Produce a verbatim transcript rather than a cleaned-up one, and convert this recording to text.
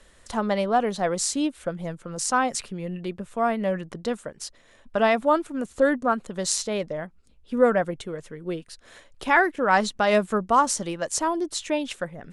how many letters I received from him from the science community before I noted the difference, but I have one from the third month of his stay there, he wrote every two or three weeks, characterized by a verbosity that sounded strange for him.